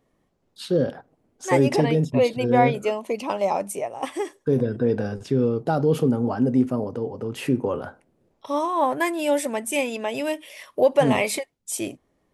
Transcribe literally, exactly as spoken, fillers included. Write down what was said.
是，所以那你可能这边其对那边儿已实经非常了解了。对的对的，就大多数能玩的地方我都我都去过了。哦，那你有什么建议吗？因为我本嗯来是起